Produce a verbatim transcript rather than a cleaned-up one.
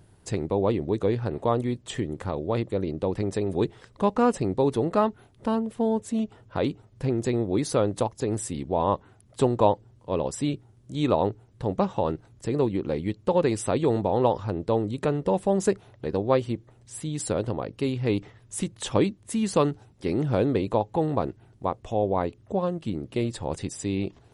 情報委員會舉行關於全球威脅嘅年度聽證會，國家情報總監丹科茲喺聽證會上作證時話：中國、俄羅斯、伊朗同北韓正路越嚟越多地使用網絡行動，以更多方式嚟到威脅思想同埋機器，竊取資訊，影響美國公民或破壞關鍵基礎設施。